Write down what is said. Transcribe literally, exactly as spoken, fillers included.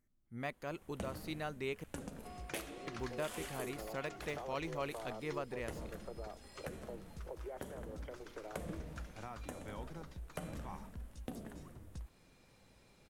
ਮੈਂ ਕੱਲ੍ਹ ਉਦਾਸੀ ਨਾਲ ਦੇਖ ਰਿਹਾ ਬੁੱਢਾ ਭਿਖਾਰੀ ਸੜਕ 'ਤੇ ਹੌਲੀ ਹੌਲੀ ਅੱਗੇ ਵਧ ਰਿਹਾ ਸੀ। Radio Beograd dva